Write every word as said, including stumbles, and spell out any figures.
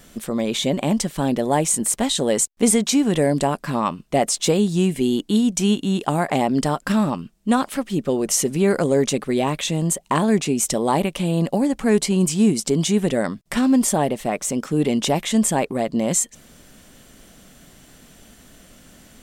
information and to find a licensed specialist, visit Juvederm dot com. That's J U V E D E R M dot com. Not for people with severe allergic reactions, allergies to lidocaine, or the proteins used in Juvederm. Common side effects include injection site redness,